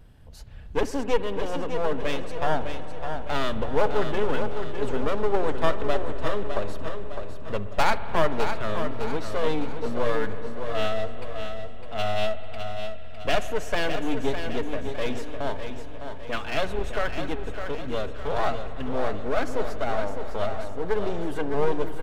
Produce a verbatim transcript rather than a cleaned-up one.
This is getting into a little bit more advanced calling. Um, but what we're doing is, remember when we talked about the tongue placement, the back part of the tongue, when we say the word, uh, uh, uh, that's the sound that we get to get that bass honk. Now, as we start to get the, the cluck and more aggressive style of clucks, we're going to be using more of the